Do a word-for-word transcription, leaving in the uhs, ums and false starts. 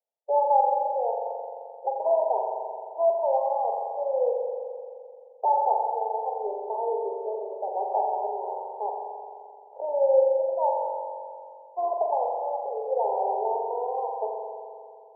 ประมาณนี้เลยค่ะแล้วก็แบบใช่เพราะว่าคือตอนแบบพยายามทำยูฟ่าอยู่ช่วงนี้แต่ว่าก่อนหน้านี้แบบคือที่มันถ้าประมาณห้าปีที่แล้วยากมาก